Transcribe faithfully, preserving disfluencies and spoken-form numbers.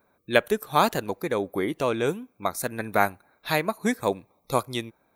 lập tức hóa thành một cái đầu quỷ to lớn, mặt xanh nanh vàng, hai mắt huyết hồng, thoạt nhìn